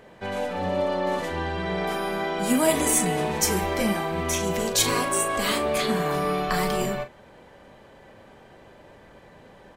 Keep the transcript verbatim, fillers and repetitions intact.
You are listening to film t v tracks dot com audio